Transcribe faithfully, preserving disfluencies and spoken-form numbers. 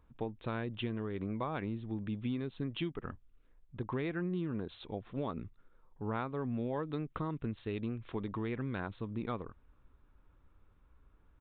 voltaic-generating bodies will be Venus and Jupiter, the greater nearness of one, rather more than compensating for the greater mass of the other.